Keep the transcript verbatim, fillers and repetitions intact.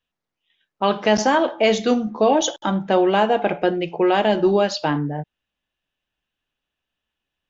El casal és d'un cos amb teulada perpendicular a dues bandes.